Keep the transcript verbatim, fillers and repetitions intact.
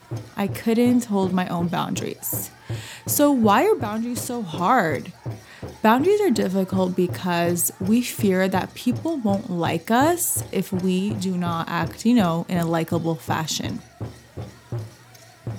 I couldn't hold my own boundaries. So why are boundaries so hard? Boundaries are difficult because we fear that people won't like us if we do not act, you know, in a likable fashion.